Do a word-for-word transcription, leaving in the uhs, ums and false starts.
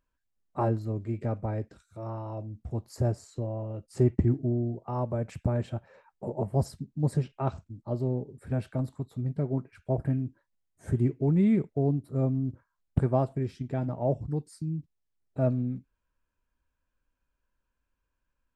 Also Gigabyte RAM, Prozessor, C P U, Arbeitsspeicher. Au- Auf was muss ich achten? Also vielleicht ganz kurz zum Hintergrund. Ich brauche den für die Uni und ähm, privat will ich ihn gerne auch nutzen. Ähm,